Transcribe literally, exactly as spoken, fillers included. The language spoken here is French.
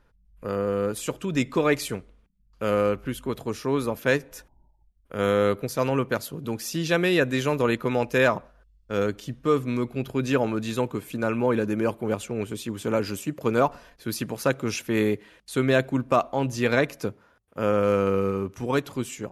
euh, surtout des corrections, euh, plus qu'autre chose en fait, euh, concernant le perso. Donc si jamais il y a des gens dans les commentaires euh, qui peuvent me contredire en me disant que finalement il a des meilleures conversions ou ceci ou cela, je suis preneur. C'est aussi pour ça que je fais ce mea culpa en direct, euh, pour être sûr.